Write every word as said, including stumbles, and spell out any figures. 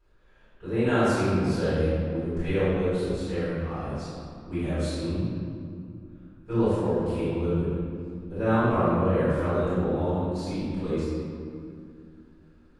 Do they not seem to say, with pale lips and staring eyes, "We have seen"? Villefort became livid. Madame Barneware fell into a long seat placed